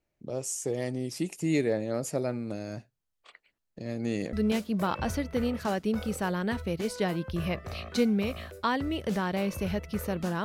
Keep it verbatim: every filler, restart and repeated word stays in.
بس يعني في كتير يعني مثلا آه، يعني दुनिया की बाअसर तरीन ख़वातीन की सालाना फहरिस्त जारी की है, जिनमें आलमी इदारा सेहत की सरबराह